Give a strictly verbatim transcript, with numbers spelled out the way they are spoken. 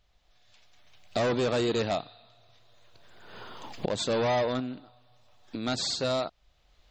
أو بغيرها، وسواء مس